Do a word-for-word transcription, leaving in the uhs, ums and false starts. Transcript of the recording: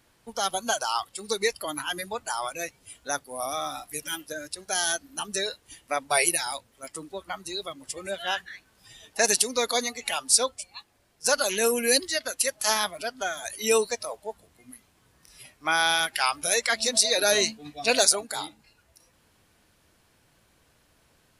Chúng ta vẫn là đảo, chúng tôi biết còn hai mươi mốt đảo ở đây là của Việt Nam chúng ta nắm giữ, và bảy đảo là Trung Quốc nắm giữ và một số nước khác. Thế thì chúng tôi có những cái cảm xúc rất là lưu luyến, rất là thiết tha và rất là yêu cái tổ quốc của mình. Mà cảm thấy các chiến sĩ ở đây rất là dũng cảm.